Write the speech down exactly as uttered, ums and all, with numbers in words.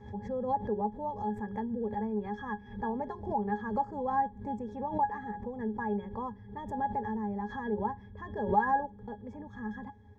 ชูรสหรือว่าพวกสารกันบูดอะไรอย่างเงี้ยค่ะแต่ว่าไม่ต้องห่วงนะคะก็คือว่าจริงๆคิดว่างดอาหารพวกนั้นไปเนี่ยก็น่าจะไม่เป็นอะไรแล้วค่ะหรือว่าถ้าเกิดว่าลูกเออไม่ใช่ลูกค้าค่ะ